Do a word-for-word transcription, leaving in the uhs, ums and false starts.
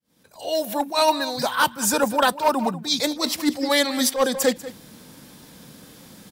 Overwhelmingly the opposite of what I thought it would be, in which people randomly started taking